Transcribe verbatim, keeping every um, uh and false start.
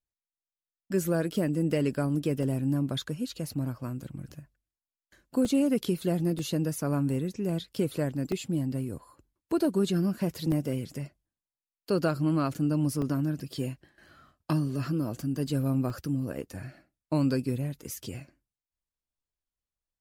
Qızları kəndin dəliqanlı gədələrindən başqa heç kəs maraqlandırmırdı. Qocaya da keyflərinə düşəndə salam verirdilər, keyflərinə düşməyəndə yox. Bu da qocanın xətrinə dəyirdi. Dodağının altında mızıldanırdı ki, Allahın altında cavan vaxtım olaydı. Onda görərdiniz ki...